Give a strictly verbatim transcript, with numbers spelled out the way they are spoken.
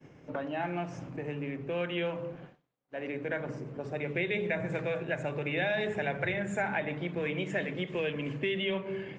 Acompañarnos desde el directorio, la directora Rosario Pérez, gracias a todas las autoridades, a la prensa, al equipo de INISA, al equipo del Ministerio,